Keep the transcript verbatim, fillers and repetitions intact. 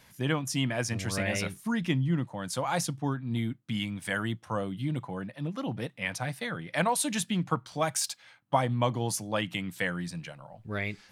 They don't seem as interesting right. as a freaking unicorn. So I support Newt being very pro-unicorn and a little bit anti-fairy. And also just being perplexed by muggles liking fairies in general. Right.